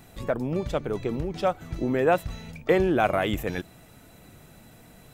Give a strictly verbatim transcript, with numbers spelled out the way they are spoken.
Necesitar mucha, pero que mucha humedad en la raíz, en el